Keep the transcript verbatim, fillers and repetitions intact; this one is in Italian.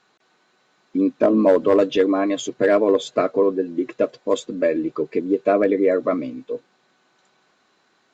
In tal modo la Germania superava l'ostacolo del diktat post-bellico che vietava il riarmamento.